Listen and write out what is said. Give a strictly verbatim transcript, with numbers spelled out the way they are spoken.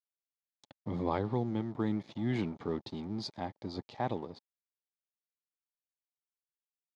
Viral membrane fusion proteins act as a catalyst.